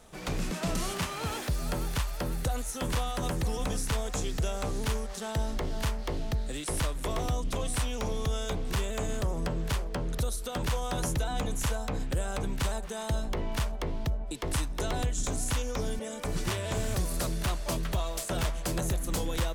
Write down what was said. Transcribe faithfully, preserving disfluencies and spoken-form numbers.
Танцевала в клубе с ночи до утра, рисовал твой силуэт неон. Кто с тобой останется рядом, когда идти дальше силы нет? Нет, одна попалась, и на сердце новая